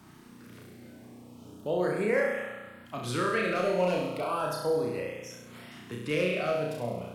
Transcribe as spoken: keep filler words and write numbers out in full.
Well, we're here observing another one of God's holy days, the Day of Atonement.